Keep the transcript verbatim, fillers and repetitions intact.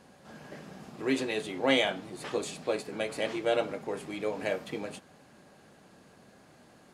The reason is Iran is the closest place that makes anti-venom, and of course we don't have too much